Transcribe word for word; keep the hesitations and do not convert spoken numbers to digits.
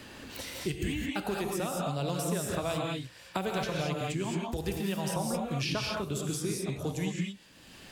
Et puis, à côté de ça, on a lancé un travail avec la Chambre d'agriculture pour définir ensemble une charte de ce que c'est un produit